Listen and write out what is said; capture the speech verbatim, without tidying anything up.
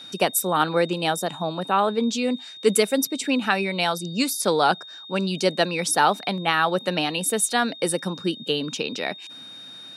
to get salon-worthy nails at home with Olive and June, the difference between how your nails used to look when you did them yourself and now with the Mani system is a complete game changer.